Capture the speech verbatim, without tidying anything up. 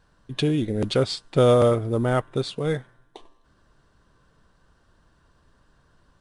Too, you can adjust uh, the map this way.